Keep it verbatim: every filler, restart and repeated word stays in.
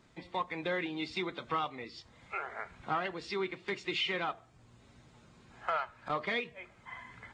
It's fucking dirty, and you see what the problem is. Mm-hmm. All right, we'll see if we can fix this shit up. Huh. Okay? Hey.